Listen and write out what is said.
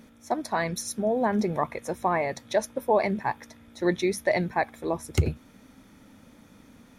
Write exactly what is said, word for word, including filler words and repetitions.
Sometimes small landing rockets are fired just before impact to reduce the impact velocity.